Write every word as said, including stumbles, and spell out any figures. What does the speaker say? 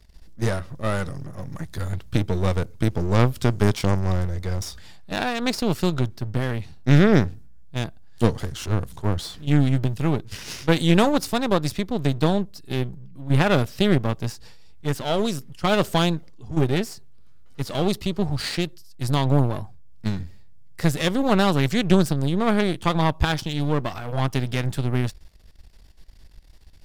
Yeah, I don't know. Oh, my God. People love it. People love to bitch online, I guess. Yeah, it makes people feel good to bury. Mm-hmm. Yeah. Oh, hey, sure, of course. You, you've been through it. But you know what's funny about these people? They don't... Uh, we had a theory about this. It's always... Try to find who it is. It's always people who shit is not going well. Because mm. everyone else, like if you're doing something... You remember how you're talking about how passionate you were about I wanted to get into the radio...